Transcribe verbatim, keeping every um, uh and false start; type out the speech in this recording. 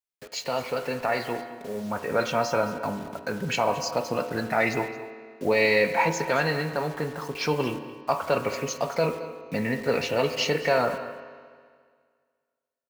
تشتغل في الوقت اللي أنت عايزه، وما تقبلش مثلًا أو ما تقدّمش على تاسكات في الوقت اللي أنت عايزه، وباحس كمان إن أنت ممكن تاخد شغل أكتر بفلوس أكتر من إن أنت تبقى شغال في شركة